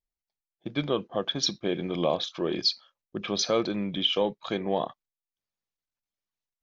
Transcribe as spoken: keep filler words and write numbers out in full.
He did not participate in the last race, which was held in Dijon-Prenois.